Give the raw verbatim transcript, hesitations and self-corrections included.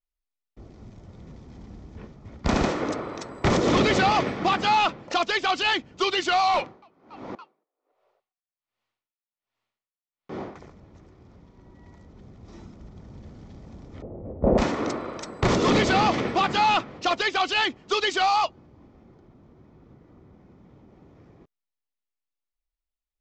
陆地熊，趴着，小心小心，陆地熊。 趴着，小心小心，陆地熊。